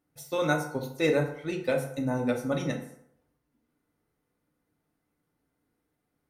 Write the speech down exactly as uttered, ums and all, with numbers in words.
Zonas costeras ricas en algas marinas.